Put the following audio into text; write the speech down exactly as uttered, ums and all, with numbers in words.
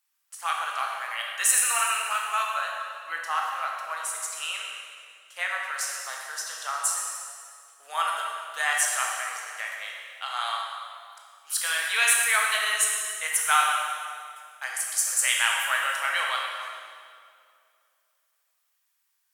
to talk about a documentary. This isn't the one I'm going to talk about, but we were talking about twenty sixteen. Camera Person by Kirsten Johnson. One of the best documentaries of the decade. Um, I'm just going to, you guys can figure out what that is. It's about, I guess I'm just going to say it now before I go to my real one.